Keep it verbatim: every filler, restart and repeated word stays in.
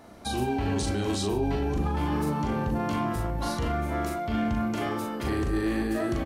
Os meus ouros